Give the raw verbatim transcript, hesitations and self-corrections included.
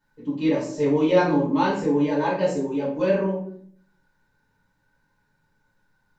que tú quieras. Cebolla normal, cebolla larga, cebolla puerro.